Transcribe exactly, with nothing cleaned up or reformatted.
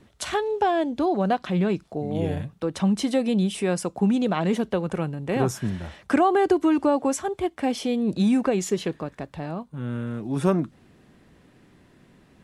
찬반도 워낙 갈려있고 예. 또 정치적인 이슈여서 고민이 많으셨다고 들었는데요. 그렇습니다. 그럼에도 불구하고 선택하신 이유가 있으실 것 같아요. 음, 우선